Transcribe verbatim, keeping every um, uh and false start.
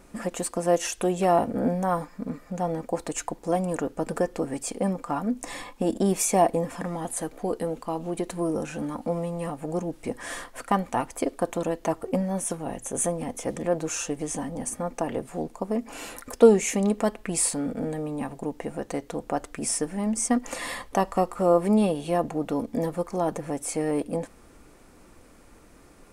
Хочу сказать, что я на данную кофточку планирую подготовить МК, и, и вся информация по МК будет выложена у меня в группе ВКонтакте, которая так и называется «Занятия для души вязания» с Натальей Волковой. Кто еще не подписан на меня в группе в этой, то подписываемся, так как в ней я буду выкладывать информацию